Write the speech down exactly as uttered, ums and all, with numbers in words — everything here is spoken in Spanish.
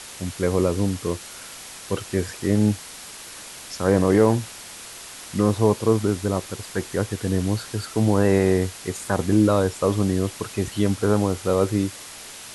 complejo el asunto, porque es que, ¿sabe, novio? Nosotros desde la perspectiva que tenemos, que es como de estar del lado de Estados Unidos, porque siempre se ha mostrado así,